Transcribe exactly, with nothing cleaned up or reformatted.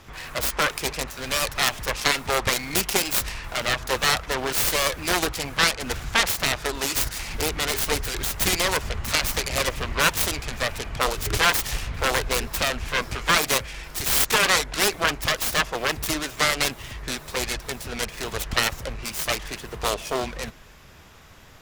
A spot kick into the net after fine ball by Meekins, and after that there was uh, no looking back in the first half at least. Eight minutes later it was two nil, a fantastic header from Robson, converted Pollock's cross. Pollock then turned from provider to score a great one-touch stuff, a one two with Vernon, who played it into the midfielder's path, and he side-footed the ball home in